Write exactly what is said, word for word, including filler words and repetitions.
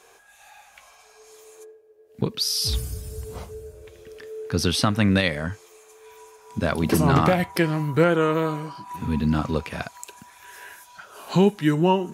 Whoops. Because there's something there that we did not. I'm back and I'm better. We did not look at. Hope you won't